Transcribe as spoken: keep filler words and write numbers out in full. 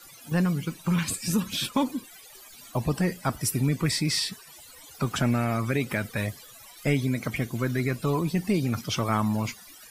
Δεν νομίζω ότι μπορώ να στις δώσω. Οπότε από τη στιγμή που εσείς το ξαναβρήκατε, έγινε κάποια κουβέντα για το γιατί έγινε αυτός ο γάμος?